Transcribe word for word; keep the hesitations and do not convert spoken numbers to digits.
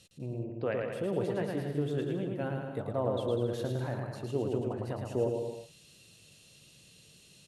嗯，对，所以我现在其实就是因为你刚刚聊到了说这个生态嘛，其实我就蛮想说，